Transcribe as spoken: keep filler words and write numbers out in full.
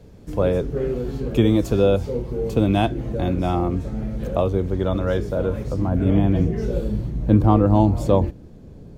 play it, getting it to the to the net, and um, I was able to get on the right side of, of my D-man and, and pound her home. So.